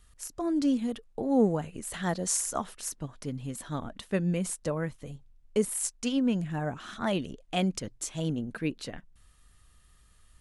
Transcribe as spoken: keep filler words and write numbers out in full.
Spondy had always had a soft spot in his heart for Miss Dorothy, esteeming her a highly entertaining creature.